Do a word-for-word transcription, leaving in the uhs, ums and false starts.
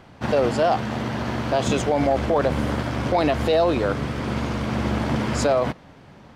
those up. That's just one more point of, point of failure. So